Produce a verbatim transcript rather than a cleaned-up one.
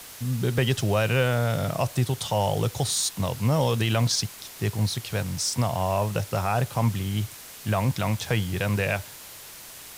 begge to er at de totale kostnadene og de langsiktige konsekvensene av dette her kan bli langt, langt høyere enn det